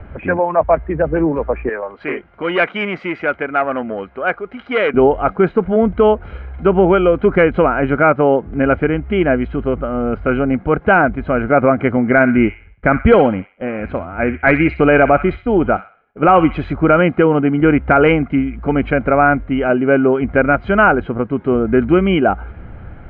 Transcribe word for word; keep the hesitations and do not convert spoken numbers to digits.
Faceva una partita per uno, facevano. Sì, sì. Con Iachini sì, si alternavano molto. Ecco, ti chiedo a questo punto, dopo quello, tu che insomma hai giocato nella Fiorentina, hai vissuto uh, stagioni importanti, insomma hai giocato anche con grandi campioni, eh, insomma hai, hai visto l'era Batistuta, Vlahovic sicuramente è uno dei migliori talenti come centravanti a livello internazionale, soprattutto del duemila.